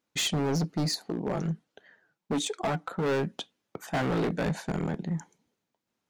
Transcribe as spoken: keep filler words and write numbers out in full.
The revolution was a peaceful one, which occurred family by family.